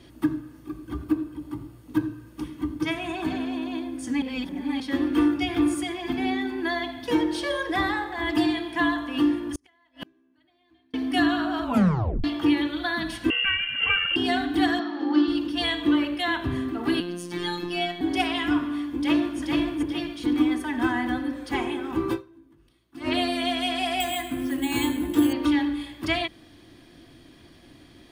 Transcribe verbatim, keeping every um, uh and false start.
Dancing in the nation, dancing in the kitchen, again coffee, biscotti, banana to go. Weekend lunch, yo dough. We can't wake up, but we can still get down. Dance, dance, the kitchen is our night on the town. Dancing in the kitchen, dance.